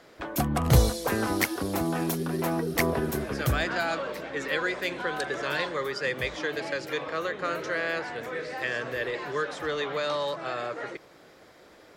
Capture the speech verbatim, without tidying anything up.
So my job is everything from the design, where we say make sure this has good color contrast and, and that it works really well uh, for people.